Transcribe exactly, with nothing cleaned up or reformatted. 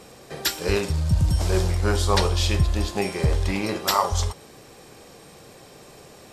They let me hear some of the shit that this nigga had did, and I was